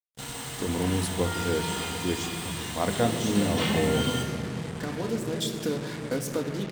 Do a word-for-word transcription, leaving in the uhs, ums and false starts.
v tom Rumunsku akože tiež markantný, alebo... Tá voda, значит, сподвиг